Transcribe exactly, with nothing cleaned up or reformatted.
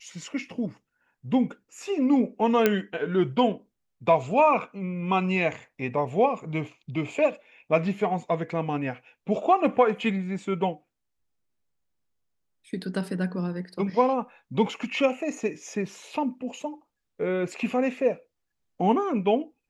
C'est ce que je trouve. Donc, si nous, on a eu le don d'avoir une manière et d'avoir, de, de faire la différence avec la manière, pourquoi ne pas utiliser ce don? Je suis tout à fait d'accord avec toi. Donc voilà. Donc ce que tu as fait, c'est c'est cent pour cent euh, ce qu'il fallait faire. On a un don